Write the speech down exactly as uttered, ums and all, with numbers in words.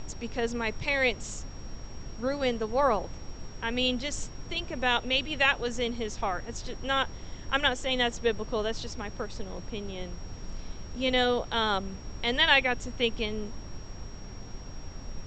It's because my parents ruined the world. I mean, just think about, maybe that was in his heart. It's just not, I'm not saying that's biblical, that's just my personal opinion. You know, um, and then I got to thinking,